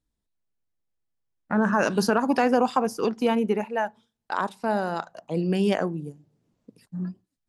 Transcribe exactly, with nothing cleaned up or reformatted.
انا ح... بصراحه كنت عايزه اروحها، بس قلت يعني دي رحله، عارفه، علميه قوي يعني.